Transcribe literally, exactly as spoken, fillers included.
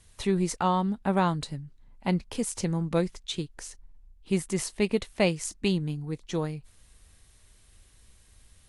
threw his arm around him, and kissed him on both cheeks, his disfigured face beaming with joy.